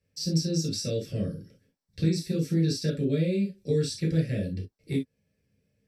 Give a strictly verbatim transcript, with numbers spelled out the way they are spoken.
Instances of self-harm. Please feel free to step away or skip ahead. If